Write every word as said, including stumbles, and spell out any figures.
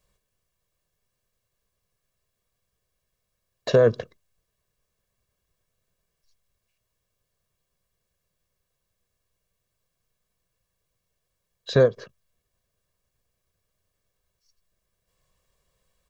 Certo. Certo.